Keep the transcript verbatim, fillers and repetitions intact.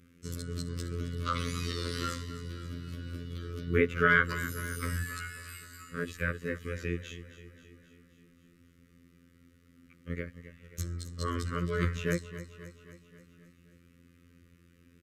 Witchcraft. I just got a text message. Okay. Um, how do I check?